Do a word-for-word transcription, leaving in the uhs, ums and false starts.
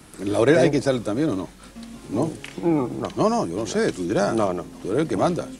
¿El laurel hay que echarle también o no? ¿No? No, no, no yo no sé, tú dirás. No, no. Tú eres el que mandas.